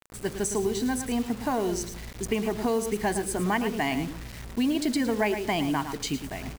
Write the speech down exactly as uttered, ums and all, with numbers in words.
If the solution that's being proposed is being proposed because it's a money thing, we need to do the right thing, not the cheap thing.